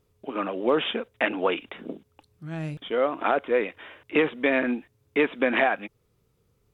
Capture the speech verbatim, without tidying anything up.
We're going to worship and wait. Right. Cheryl, I tell you, it's been it's been happening.